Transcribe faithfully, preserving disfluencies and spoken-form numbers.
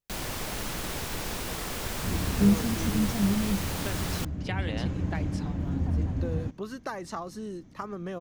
家人请你代操吗？对，不是代操，是他们没有。